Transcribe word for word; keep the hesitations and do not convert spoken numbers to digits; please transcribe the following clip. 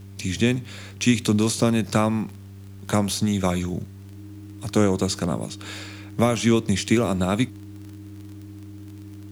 týždeň, či ich to dostane tam, kam snívajú. A to je otázka na vás. Váš životný štýl a návyk